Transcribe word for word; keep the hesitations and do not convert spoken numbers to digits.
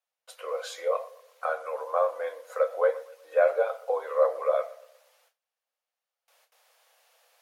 Menstruació anormalment freqüent, llarga o irregular.